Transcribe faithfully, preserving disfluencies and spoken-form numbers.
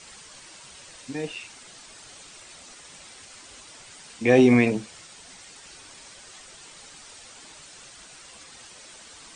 ماشي. جاي مني.